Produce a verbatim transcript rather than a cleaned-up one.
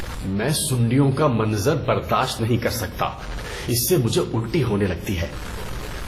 میں سنڈیوں کا منظر برداشت نہیں کر سکتا، اس سے مجھے الٹی ہونے لگتی ہے۔